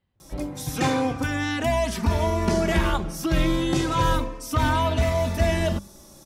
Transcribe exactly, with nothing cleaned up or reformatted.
Супереч бурям, зливам, славлю тебе.